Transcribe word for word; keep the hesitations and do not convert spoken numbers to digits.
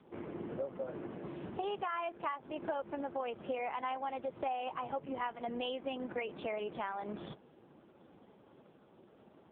Hey guys, Cassidy Pope from The Voice here, and I wanted to say I hope you have an amazing, great charity challenge.